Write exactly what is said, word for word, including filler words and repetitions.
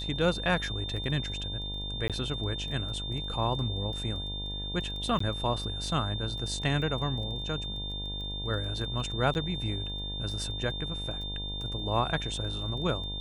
he does actually take an interest in it, the basis of which in us we call the moral feeling, which some have falsely assigned as the standard of our moral judgment, whereas it must rather be viewed as the subjective effect that the law exercises on the will,